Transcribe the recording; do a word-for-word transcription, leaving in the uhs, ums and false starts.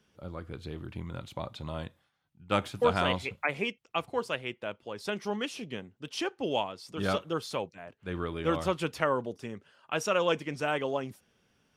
I like that Xavier team in that spot tonight. Ducks at the house. I hate, I hate, of course, I hate that play. Central Michigan, the Chippewas. They're yep. so, they're so bad. They really they're are. They're such a terrible team. I said I liked Gonzaga laying